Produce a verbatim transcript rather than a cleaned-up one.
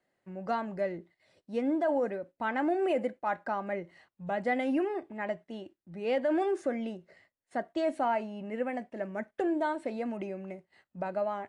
முகாம்கள், எந்த ஒரு பணமும் எதிர்பார்க்காமல் பஜனையும் நடத்தி வேதமும் சொல்லி சத்யசாயி நிறுவனத்தில் மட்டும்தான் செய்ய முடியும்னு பகவான்